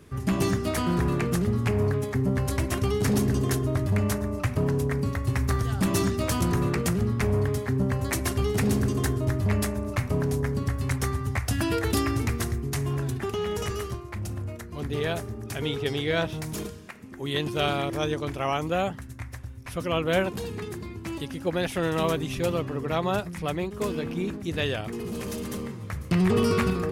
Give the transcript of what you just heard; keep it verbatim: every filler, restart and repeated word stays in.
Amics i amigues, oients de Ràdio Contrabanda, soc l'Albert i aquí comença una nova edició del programa Flamenco d'aquí i d'allà.